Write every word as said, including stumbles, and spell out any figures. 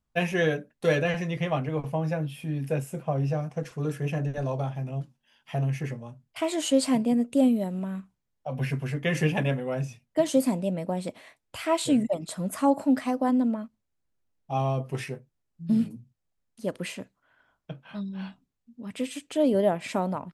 但是对，但是你可以往这个方向去再思考一下，它除了水产店老板还能还能是什么？他是水产店的店员吗？啊，不是不是，跟水产店没关系。跟水产店没关系。他是对远程操控开关的吗？啊，不是，嗯，嗯，也不是。嗯，哇，这这这有点儿烧脑。